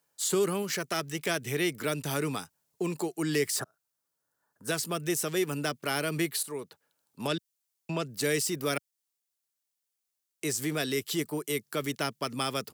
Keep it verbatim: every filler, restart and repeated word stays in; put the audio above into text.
सोह्रौँ शताब्दीका धेरै ग्रन्थहरूमा उनको उल्लेख छ, जसमध्ये सबैभन्दा प्रारम्भिक स्रोत मलिक मुहम्मद जयसीद्वारा इस्वीमा लेखिएको एक कविता पद्मावत हो।